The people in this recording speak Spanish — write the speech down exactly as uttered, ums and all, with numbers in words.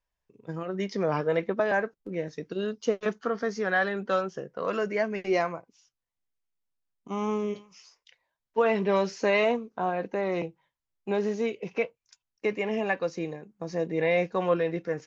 Mejor dicho, me vas a tener que pagar porque así tú chef profesional entonces, todos los días me llamas. Mm, pues no sé, a ver, te, no sé si, es que, ¿qué tienes en la cocina? O sea, tienes como lo indispensable.